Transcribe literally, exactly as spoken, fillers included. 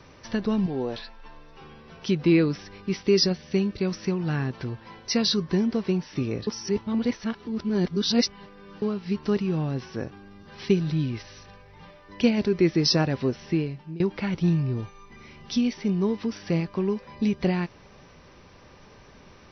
do amor. Que Deus esteja sempre ao seu lado, te ajudando a vencer. Você essa urna do gesto vitoriosa, feliz. Quero desejar a você meu carinho. Que esse novo século lhe traga